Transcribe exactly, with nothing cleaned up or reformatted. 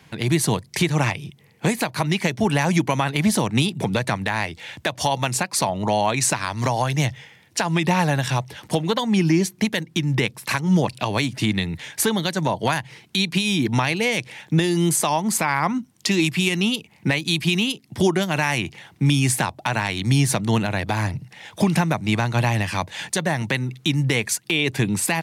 เอพิโซดที่เท่าไหร่เฮ้ยศัพท์คำนี้เคยพูดแล้วอยู่ประมาณเอพิโซดนี้ผมได้จำได้แต่พอมันสักสองร้อย สามร้อยเนี่ยจำไม่ได้แล้วนะครับผมก็ต้องมีลิสต์ที่เป็นอินเด็กซ์ทั้งหมดเอาไว้อีกทีนึงซึ่งมันก็จะบอกว่า อี พี หมายเลขหนึ่ง สอง สามชื่อ อี พี อันนี้ใน อี พี นี้พูดเรื่องอะไรมีศัพท์อะไรมีสำนวนอะไรบ้างคุณทำแบบนี้บ้างก็ได้นะครับจะแบ่งเป็นอินเด็กซ์ A ถึง Z